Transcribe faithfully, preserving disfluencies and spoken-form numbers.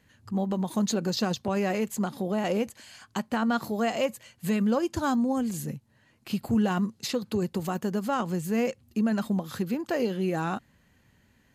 כמו במכון של הגשש, פה היה עץ מאחורי העץ, אתה מאחורי העץ, והם לא התרעמו על זה, כי כולם שרתו את טובת הדבר, וזה, אם אנחנו מרחיבים את היריעה,